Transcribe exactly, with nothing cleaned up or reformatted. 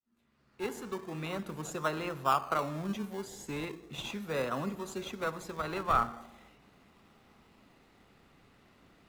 Esse documento você vai levar para onde você estiver. Onde você estiver, você vai levar.